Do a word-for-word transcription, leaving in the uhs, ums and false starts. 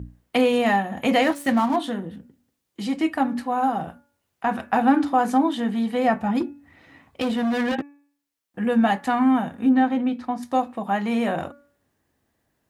Et heu et d'ailleurs, c'est marrant, je je j'étais comme toi, heu, à v à vingt-trois ans, je vivais à Paris et je me levais le matin, heu, une heure et demie de transport pour aller, heu